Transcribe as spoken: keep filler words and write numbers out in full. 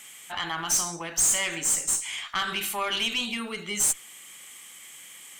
and Amazon Web Services. And before leaving you with this